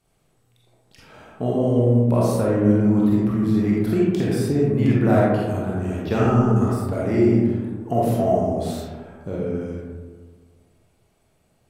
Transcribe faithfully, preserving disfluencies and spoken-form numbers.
On passe à une nouveauté plus électrique, c'est Neil Black, un Américain installé en France. Euh,